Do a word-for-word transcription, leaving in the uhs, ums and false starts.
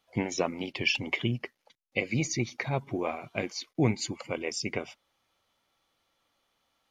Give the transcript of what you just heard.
Im Samnitischen Krieg erwies sich Capua als unzuverlässiger.